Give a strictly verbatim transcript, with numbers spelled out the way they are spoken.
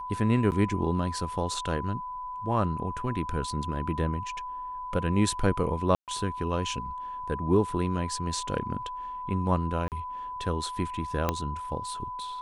If an individual makes a false statement, one or twenty persons may be damaged, but a newspaper of large circulation that willfully makes a misstatement in one day tells fifty thousand falsehoods.